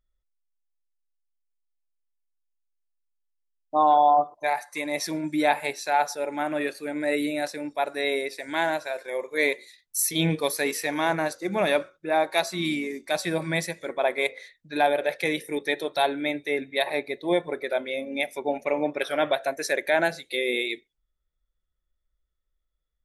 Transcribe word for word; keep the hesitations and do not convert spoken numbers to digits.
No, tras- tienes un viajezazo, hermano. Yo estuve en Medellín hace un par de semanas, alrededor de cinco o seis semanas. Y bueno, ya, ya casi, casi dos meses, pero para que la verdad es que disfruté totalmente el viaje que tuve, porque también fue con, fueron con personas bastante cercanas y que